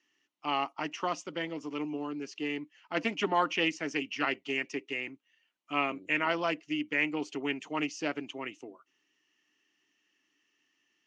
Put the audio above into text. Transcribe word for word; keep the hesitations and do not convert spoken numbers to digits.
Uh, I trust the Bengals a little more in this game. I think Jamar Chase has a gigantic game. Um, and I like the Bengals to win twenty-seven twenty-four.